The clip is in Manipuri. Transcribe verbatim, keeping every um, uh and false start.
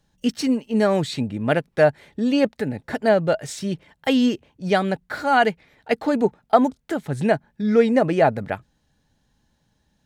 ꯏꯆꯤꯟ-ꯏꯅꯥꯎꯁꯤꯡꯒꯤ ꯃꯔꯛꯇ ꯂꯦꯞꯇꯅ ꯈꯠꯅꯕ ꯑꯁꯤ ꯑꯩ ꯌꯥꯝꯅ ꯈꯥꯔꯦ꯫ ꯑꯩꯈꯣꯏꯕꯨ ꯑꯃꯨꯛꯇ ꯐꯖꯅ ꯂꯣꯏꯅꯕ ꯌꯥꯗꯕ꯭ꯔꯥ?